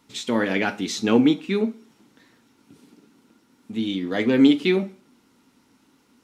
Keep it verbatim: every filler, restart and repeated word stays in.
story, I got the Snow Mikyu, the regular Mikyu,